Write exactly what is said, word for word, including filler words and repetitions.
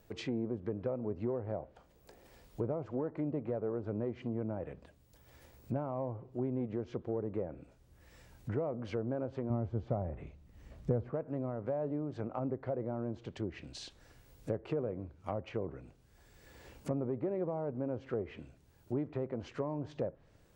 achieve has been done with your help, with us working together as a nation united. Now we need your support again. Drugs are menacing our society. They're threatening our values and undercutting our institutions. They're killing our children. From the beginning of our administration, we've taken strong steps